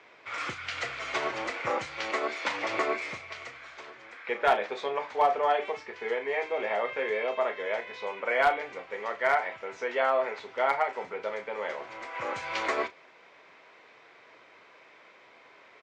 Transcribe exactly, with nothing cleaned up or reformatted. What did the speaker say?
¿Qué tal? Estos son los cuatro iPods que estoy vendiendo. Les hago este video para que vean que son reales. Los tengo acá, están sellados en su caja, completamente nuevos.